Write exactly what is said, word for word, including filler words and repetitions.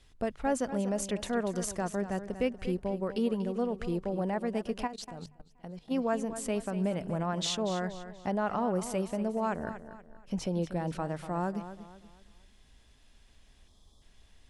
But presently Mister Turtle discovered that the big people were eating the little people whenever they could catch them, and that he wasn't safe a minute when on shore, and not always safe in the water," continued Grandfather Frog.